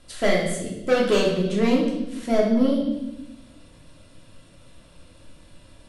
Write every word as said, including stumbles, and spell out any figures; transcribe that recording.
Fancy. They gave me drink, fed me,